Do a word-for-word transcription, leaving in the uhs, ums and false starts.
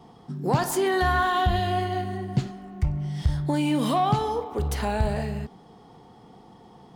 What's he like when you hope we're tired?